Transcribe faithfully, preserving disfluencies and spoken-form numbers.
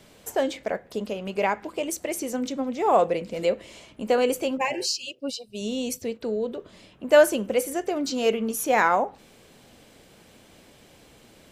bastante para quem quer imigrar, porque eles precisam de mão de obra, entendeu? Então, eles têm vários tipos de visto e tudo. Então, assim, precisa ter um dinheiro inicial.